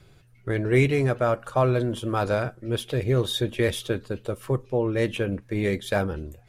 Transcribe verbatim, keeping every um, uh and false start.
When reading about Colin's mother, Mister Hill suggested that the football legend be examined.